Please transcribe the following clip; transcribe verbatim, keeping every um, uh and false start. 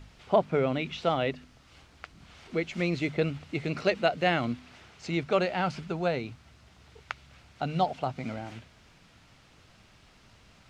popper on each side, which means you can you can clip that down, so you've got it out of the way and not flapping around.